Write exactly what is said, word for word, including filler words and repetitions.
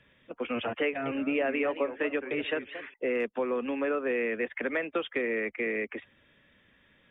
Pois nos achegan día a día ao Concello queixas eh, polo número de, de excrementos que, que, que